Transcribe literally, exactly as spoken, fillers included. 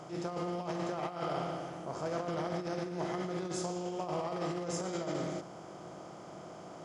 كتاب الله تعالى وخير الهدي هدي محمد صلى الله عليه وسلم